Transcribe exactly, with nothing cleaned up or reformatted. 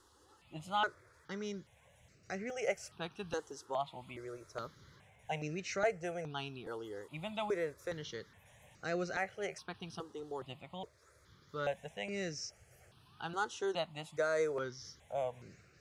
It's not, I mean, I really expected that this boss will be really tough. I mean, we tried doing ninety earlier, even though we didn't finish it. I was actually expecting something more difficult, but the thing is, I'm not sure that this guy was, um,